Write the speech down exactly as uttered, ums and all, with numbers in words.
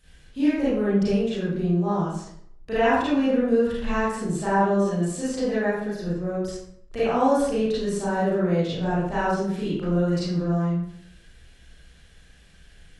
Here they were in danger of being lost, but after we had removed packs and saddles and assisted their efforts with ropes, they all escaped to the side of a ridge about a thousand feet below the timberline.